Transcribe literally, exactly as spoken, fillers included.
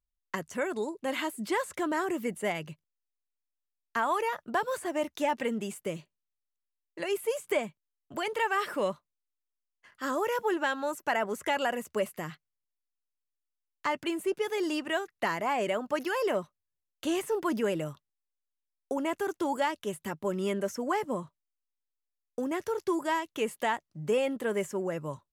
A turtle that has just come out of its egg. Ahora vamos a ver qué aprendiste. ¡Lo hiciste! ¡Buen trabajo! Ahora volvamos para buscar la respuesta. Al principio del libro, Tara era un polluelo. ¿Qué es un polluelo? Una tortuga que está poniendo su huevo. Una tortuga que está dentro de su huevo.